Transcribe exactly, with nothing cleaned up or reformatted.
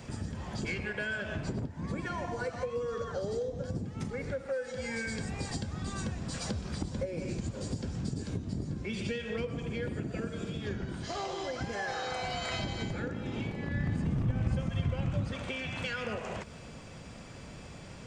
And you're done. We don't like the word old. We prefer to use age. He's been roping here for thirty years. Holy cow! thirty years. He's got so many buckles he can't count them.